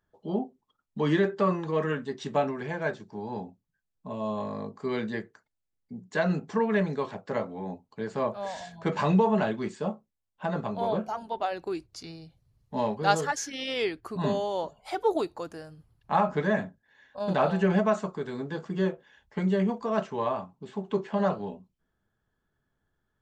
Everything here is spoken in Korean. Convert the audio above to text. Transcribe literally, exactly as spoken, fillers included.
뭐 이랬던 거를 이제 기반으로 해가지고 어 그걸 이제 짠 프로그램인 것 같더라고. 그래서 어, 그 어. 방법은 알고 있어? 하는 어, 방법을? 방법 알고 있지. 어 나 그래서 사실 응. 그거 해보고 있거든. 아, 그래? 어, 나도 좀 어. 해봤었거든. 근데 그게 굉장히 효과가 좋아. 속도 음. 편하고.